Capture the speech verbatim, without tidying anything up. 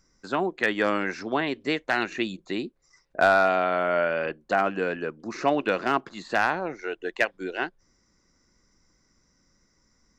Disons qu'il y a un joint d'étanchéité euh, dans le, le bouchon de remplissage de carburant.